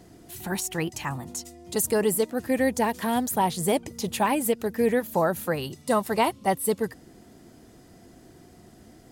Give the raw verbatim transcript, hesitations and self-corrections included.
first-rate talent. Just go to ZipRecruiter.com slash zip to try ZipRecruiter for free. Don't forget, that's ZipRecruiter.